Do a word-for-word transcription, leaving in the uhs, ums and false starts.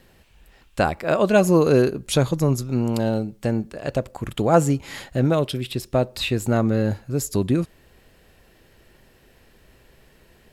Tak, od razu przechodząc ten etap kurtuazji, my oczywiście z Pat się znamy ze studiów.